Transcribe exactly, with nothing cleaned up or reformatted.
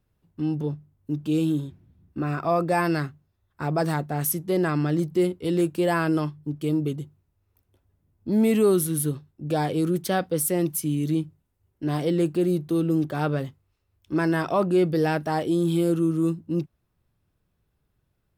mbụ nke ehihie ma ọ gaa na-agbadata site na malite elekere anọ nke mgbede. Mmiri ozuzo ga-erucha pasentị iri na elekere itoolu nke abalị, mana ọ ga-ebelata ihe ruru